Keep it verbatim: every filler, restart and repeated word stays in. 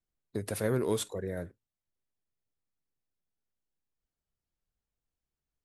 انت فاهم الاوسكار يعني.